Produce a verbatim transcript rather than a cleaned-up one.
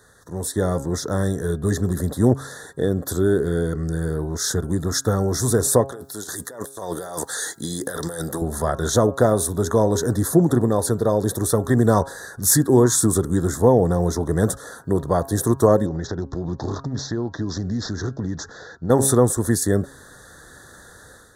pronunciados em dois mil e vinte e um. Entre uh, os arguidos estão José Sócrates, Ricardo Salgado e Armando Varas. Já o caso das golas antifumo, o Tribunal Central de Instrução Criminal decide hoje se os arguidos vão ou não a julgamento. No debate instrutório, o Ministério Público reconheceu que os indícios recolhidos não serão suficientes